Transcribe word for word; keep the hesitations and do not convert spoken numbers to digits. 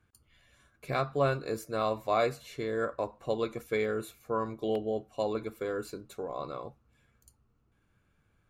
Kaplan is now Vice Chair of Public Affairs firm Global Public Affairs in Toronto.